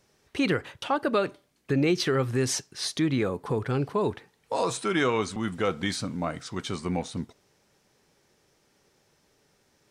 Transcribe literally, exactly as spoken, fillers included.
Peter, talk about the nature of this studio, quote unquote. Well, the studio is we've got decent mics, which is the most important.